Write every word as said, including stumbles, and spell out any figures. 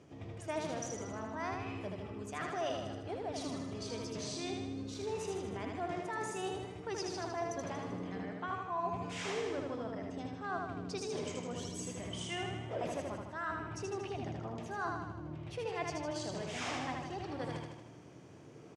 三十二岁的关关本名吴佳慧，原本是舞业设计师，十年前以蓝头人造型、会去上班作家访谈而爆红，曾因为部落格天后，至今也出过十七本书，还接广告、纪录片等工作。去年还成为首位登上烂贴图的。